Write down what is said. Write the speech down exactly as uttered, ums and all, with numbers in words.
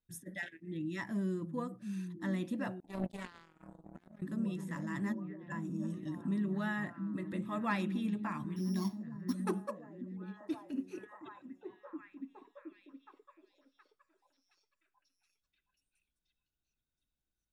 สดานอย่างเงี้ยเออพวกอือะไรที่แบบยาวๆมันก็มีสาระน่าสนใจหรือไม่รู้ว่ามันเป็นเพราะวัยพี่หรือเปล่าไม่รู้เนาะ